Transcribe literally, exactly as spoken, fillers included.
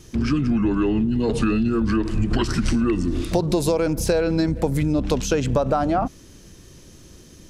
Wziąć udział, inaczej, ja nie wiem, że ja tu do Polski powiedzę. Pod dozorem celnym powinno to przejść badania.